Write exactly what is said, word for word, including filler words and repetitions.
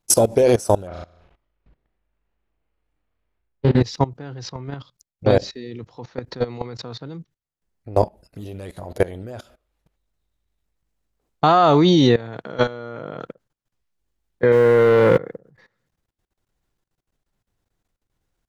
Sans père et sans mère. Et sans père et sans mère. Bah, Ouais. c'est le prophète euh, Mohammed sallallahu alayhi wa sallam. Non, il est né avec un père et une mère. Ah oui, euh, euh, euh,